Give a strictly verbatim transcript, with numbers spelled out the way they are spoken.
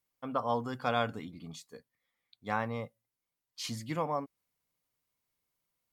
dönemde aldığı karar da ilginçti. Yani çizgi roman